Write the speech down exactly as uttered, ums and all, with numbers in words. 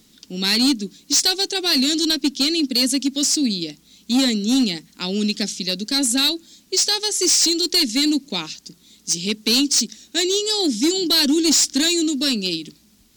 O marido estava trabalhando na pequena empresa que possuía e Aninha, a única filha do casal, estava assistindo T V no quarto. De repente, Aninha ouviu um barulho estranho no banheiro.